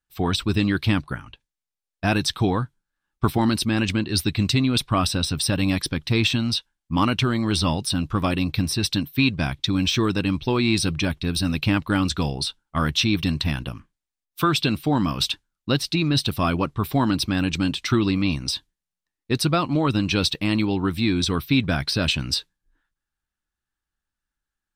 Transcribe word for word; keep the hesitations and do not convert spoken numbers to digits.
force within your campground. At its core, performance management is the continuous process of setting expectations, monitoring results, and providing consistent feedback to ensure that employees' objectives and the campground's goals are achieved in tandem. First and foremost, let's demystify what performance management truly means. It's about more than just annual reviews or feedback sessions.